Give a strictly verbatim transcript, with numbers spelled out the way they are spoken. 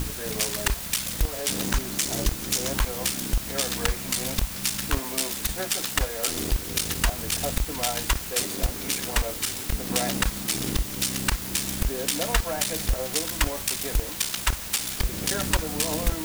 Very low light. Go ahead and use uh, the Banjo air abrasion unit to remove the surface layer on the customized space on each one of the brackets. The metal brackets are a little bit more forgiving. Be careful that we're only